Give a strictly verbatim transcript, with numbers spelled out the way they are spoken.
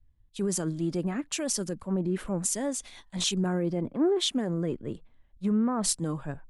She was a leading actress of the Comédie Française, and she married an Englishman lately. You must know her.